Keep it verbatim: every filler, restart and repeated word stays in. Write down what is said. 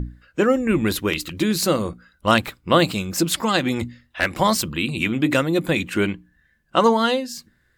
There are numerous ways to do so, like liking, subscribing, and possibly even becoming a patron. Otherwise,